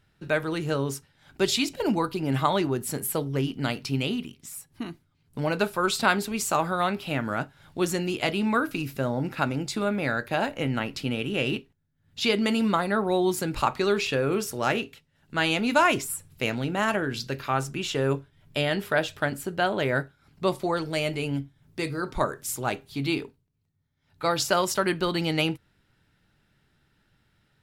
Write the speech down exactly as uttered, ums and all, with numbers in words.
Beverly Hills, but she's been working in Hollywood since the late nineteen eighties. Hmm. One of the first times we saw her on camera was in the Eddie Murphy film Coming to America in nineteen eighty-eight. She had many minor roles in popular shows like Miami Vice, Family Matters, The Cosby Show, and Fresh Prince of Bel-Air before landing bigger parts like you do. Garcelle started building a name